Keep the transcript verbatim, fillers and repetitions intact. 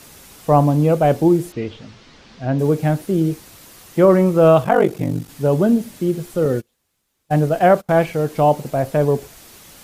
from a nearby buoy station. And we can see during the hurricane, the wind speed surged and the air pressure dropped by several